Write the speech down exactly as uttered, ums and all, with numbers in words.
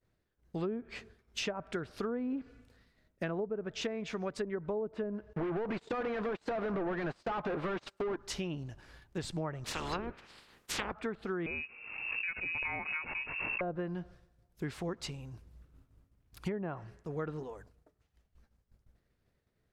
Luke chapter three, and a little bit of a change from what's in your bulletin. We will be starting at verse seven, but we're going to stop at verse fourteen this morning. So Luke chapter three, seven through fourteen. Hear now the word of the Lord.